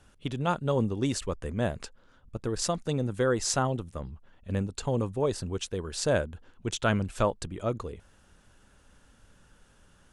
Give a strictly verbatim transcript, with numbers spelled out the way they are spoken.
He did not know in the least what they meant, but there was something in the very sound of them, and in the tone of voice in which they were said, which Diamond felt to be ugly.